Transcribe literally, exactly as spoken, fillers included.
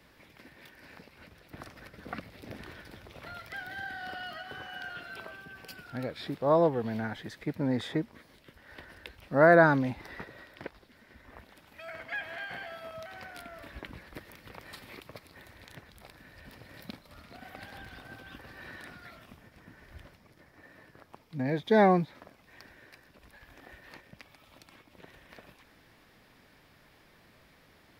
I got sheep all over me now. She's keeping these sheep right on me. There's Jones.